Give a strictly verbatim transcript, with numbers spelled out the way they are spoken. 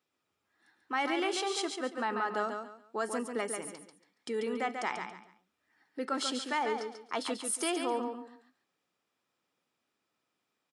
My relationship with my mother wasn't pleasant during that time because she felt I should stay home